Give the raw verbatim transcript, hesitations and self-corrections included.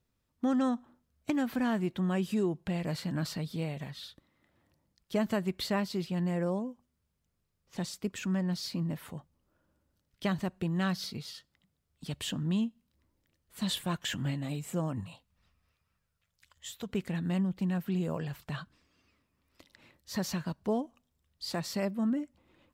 Μόνο ένα βράδυ του Μαγιού πέρασε ένας αγέρας. Κι αν θα διψάσεις για νερό, θα στύψουμε ένα σύννεφο. Κι αν θα πεινάσεις για ψωμί, θα σφάξουμε ένα ειδόνι. Στο πικραμένου την αυλή όλα αυτά. Σας αγαπώ, σας σέβομαι